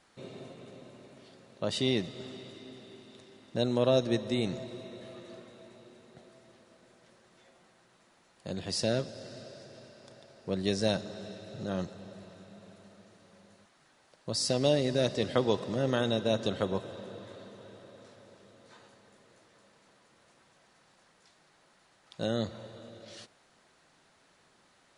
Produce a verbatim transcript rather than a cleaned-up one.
رشيد، ما المراد بالدين؟ الحساب والجزاء. نعم. والسماء ذات الحبك، ما معنى ذات الحبك؟ آه.